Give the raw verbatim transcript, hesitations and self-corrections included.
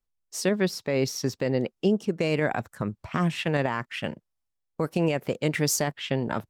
ServerSpace has been an incubator of compassionate action, working at the intersection of